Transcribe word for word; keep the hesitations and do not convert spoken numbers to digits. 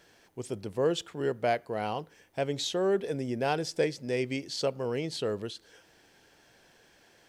With a diverse career background, having served in the United States Navy submarine service,